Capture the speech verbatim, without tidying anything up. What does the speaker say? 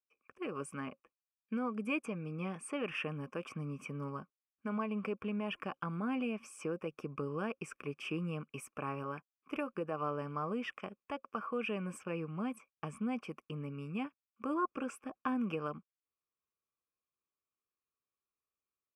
Кто его знает. Но к детям меня совершенно точно не тянуло. Но маленькая племяшка Амалия все-таки была исключением из правила. Трехгодовалая малышка, так похожая на свою мать, а значит и на меня, была просто ангелом.